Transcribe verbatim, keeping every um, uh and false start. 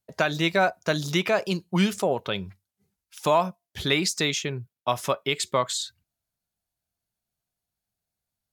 der ligger, der ligger en udfordring for PlayStation og for Xbox